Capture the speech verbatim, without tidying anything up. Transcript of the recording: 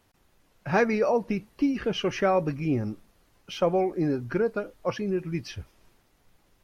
Hy wie altyd tige sosjaal begien, sawol yn it grutte as yn it lytse.